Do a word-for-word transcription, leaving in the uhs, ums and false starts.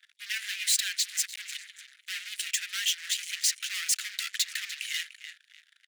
Whenever you stand in his opinion, I will leave you to imagine what he thinks of Clara's conduct in coming here.